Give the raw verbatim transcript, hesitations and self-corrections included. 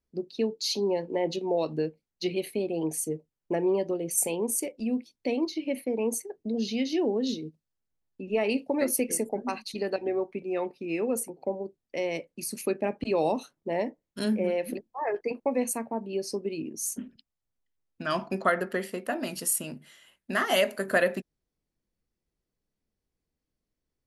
do que eu tinha, né, de moda, de referência na minha adolescência e o que tem de referência nos dias de hoje. E aí, como eu sei que você compartilha da mesma opinião que eu, assim, como é, isso foi para pior, né? Uhum. É, eu falei, ah, eu tenho que conversar com a Bia sobre isso. Não, concordo perfeitamente, assim. Na época que eu era